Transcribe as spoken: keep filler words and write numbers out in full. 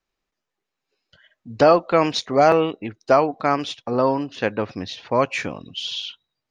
Thou comest well if thou comest alone, said of misfortunes.